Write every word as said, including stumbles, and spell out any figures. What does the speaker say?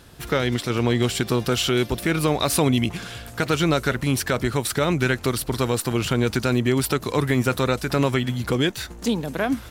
I myślę, że moi goście to też potwierdzą, a są nimi Katarzyna Karpińska-Piechowska, dyrektor sportowa Stowarzyszenia Tytani Białystok, organizatora Tytanowej Ligi Kobiet. Dzień dobry.